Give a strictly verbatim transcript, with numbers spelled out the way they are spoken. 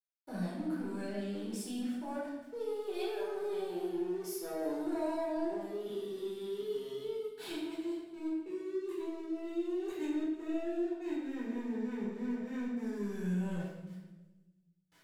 I'm crazy for feeling so lonely.